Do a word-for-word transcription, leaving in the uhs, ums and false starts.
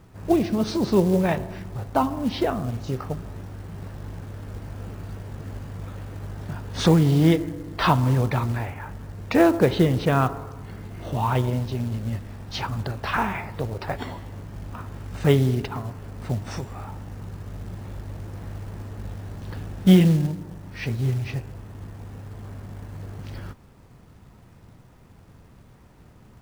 为什么事事无碍呢？当相即空，所以它没有障碍呀。这个现象，《华严经》里面讲的太多太多，啊，非常丰富啊。因是因身。